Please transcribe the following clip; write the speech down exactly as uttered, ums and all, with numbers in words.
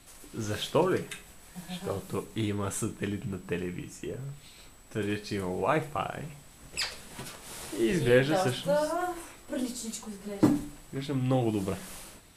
Защо ли? Защото има сателитна телевизия, твърдя, че има Wi-Fi и изглежда и всъщност... приличничко изглежда. Изглежда много добре.